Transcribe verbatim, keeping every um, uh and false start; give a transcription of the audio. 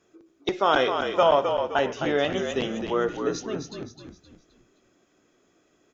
If I thought I'd hear anything worth listening to.